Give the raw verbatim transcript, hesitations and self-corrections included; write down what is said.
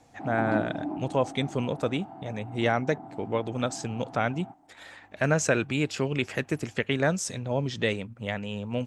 احنا متوافقين في النقطة دي، يعني هي عندك وبرضه نفس النقطة عندي. انا سلبية شغلي في حتة الفريلانس ان هو مش دايم، يعني